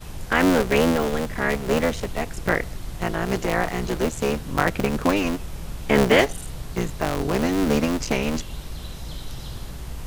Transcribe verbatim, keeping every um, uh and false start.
I'm Lorraine Nolan Card, Leadership Expert. And I'm Adara Angelucci, Marketing Queen. And this is the Women Leading Change